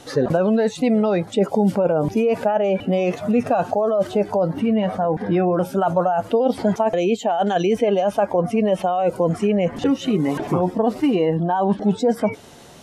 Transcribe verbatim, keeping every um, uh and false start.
Dar unde știm noi ce cumpărăm? Fiecare ne explică acolo ce conține sau e un laborator să facă aici analizele, asta conține sau aia conține. Rușine, e o prostie, n-au cu ce să